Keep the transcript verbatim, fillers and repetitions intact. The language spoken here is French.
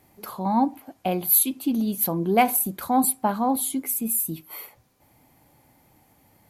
Trempe, elle s'utilise en glacis transparents successifs.